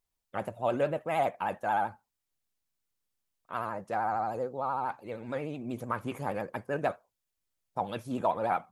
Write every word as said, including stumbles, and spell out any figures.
อาจจะพอเริ่มแรกๆอาจจะอาจจะเรียกว่ายังไม่มีสมาธิขนาดนั้นอาจจะเริ่มแบบสองนาทีก่อนก็ได้ครับ